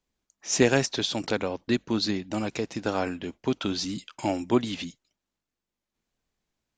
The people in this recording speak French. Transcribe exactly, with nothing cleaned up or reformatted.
Ses restes sont alors déposés dans la cathédrale de Potosí en Bolivie.